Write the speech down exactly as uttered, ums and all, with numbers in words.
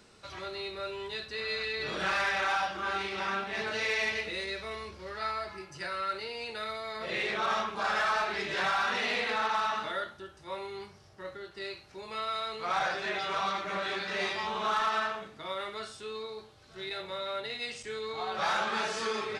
आत्मनि मन्यते आत्मनि मन्यते एवं पुराभिध्यानेन एवं पुराभिध्यानेन कर्तृत्वं प्रकृते पुमान् कर्तृत्वं प्रकृते पुमान् कर्मसु क्रियमाणेषु कर्मसु